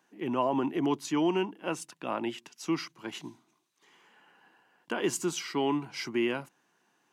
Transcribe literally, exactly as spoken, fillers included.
enormen Emotionen erst gar nicht zu sprechen. Da ist es schon schwer,